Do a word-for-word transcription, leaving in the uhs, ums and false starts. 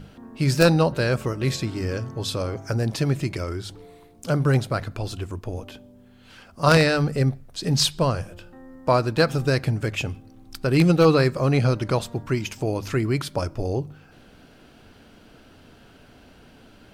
He's then not there for at least a year or so, and then Timothy goes and brings back a positive report. I am im- inspired by the depth of their conviction that even though they've only heard the gospel preached for three weeks by Paul,